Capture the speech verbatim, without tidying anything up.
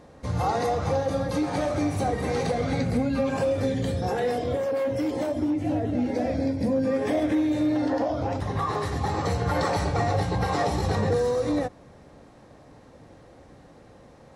आया करो जी कभी साडी गली फूल आया करो जी कभी साडी गली फूल